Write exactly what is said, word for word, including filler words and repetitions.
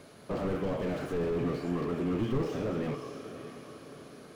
Has abierto apenas hace unos, unos veinte minutitos, la teníamos.